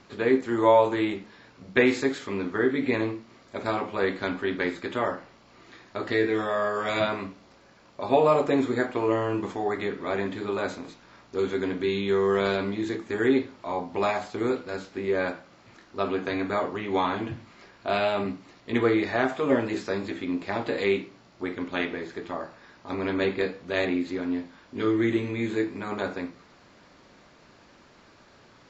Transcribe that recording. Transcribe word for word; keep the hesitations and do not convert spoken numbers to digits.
today through all the basics from the very beginning of how to play country bass guitar. Okay, there are um, a whole lot of things we have to learn before we get right into the lessons. Those are going to be your uh, music theory. I'll blast through it. That's the uh, lovely thing about Rewind. Um, anyway, you have to learn these things. If you can count to eight, we can play bass guitar. I'm going to make it that easy on you. No reading music, no nothing.